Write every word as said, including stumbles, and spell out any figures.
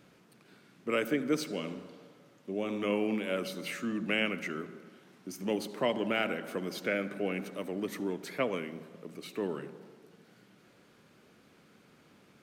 But I think this one, the one known as the shrewd manager, is the most problematic from the standpoint of a literal telling of the story.